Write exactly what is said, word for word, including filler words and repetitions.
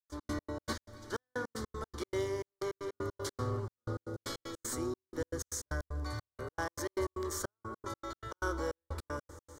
See the sun rising, some other cut.